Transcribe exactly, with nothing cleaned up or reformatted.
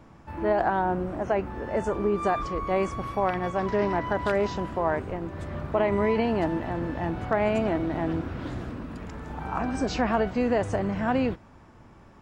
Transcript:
The, um, as, I, as it leads up to it, days before, and as I'm doing my preparation for it, and what I'm reading and, and, and praying, and, and I wasn't sure how to do this, and how do you